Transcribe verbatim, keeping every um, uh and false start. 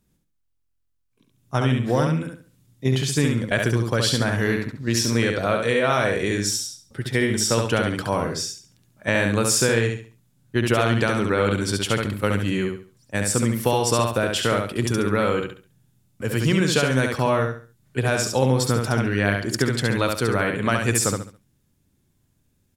I mean, one interesting ethical question I heard recently about A I is pertaining to self-driving cars. And let's say you're driving down the road and there's a truck in front of you and something falls off that truck into the road. If a human is driving that car, it has almost no time to react. It's going to turn left or right. It might hit something.